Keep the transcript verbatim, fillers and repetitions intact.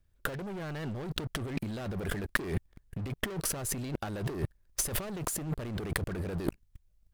கடுமையான நோய் தொற்றுகள் இல்லாதவர்களுக்கு டிக்ளோக்சாசிலின் அல்லது செஃபாலெக்சின் பரிந்துரைக்கப்படுகிறது.